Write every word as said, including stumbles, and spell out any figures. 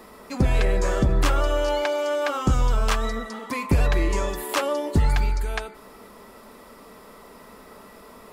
When I'm gone, pick up your phone. Just pick up.